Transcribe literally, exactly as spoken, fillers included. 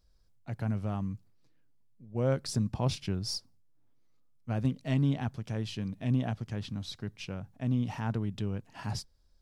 are kind of um, works and postures. But I think any application, any application of scripture, any how do we do it has